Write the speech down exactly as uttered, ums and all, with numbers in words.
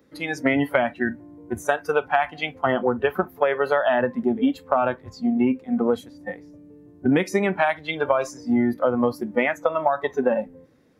Protein is manufactured, it's sent to the packaging plant where different flavors are added to give each product its unique and delicious taste. The mixing and packaging devices used are the most advanced on the market today,